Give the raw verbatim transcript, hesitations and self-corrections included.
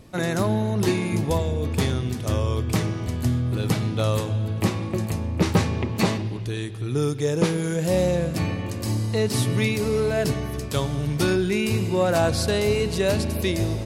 And only walking, talking, living doll. Well, take a look at her hair, it's real. And if you don't believe what I say, just feel